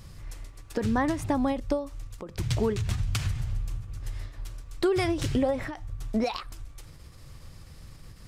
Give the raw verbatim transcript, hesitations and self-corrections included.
Tu hermano está muerto por tu culpa. Tú le de- lo dejas...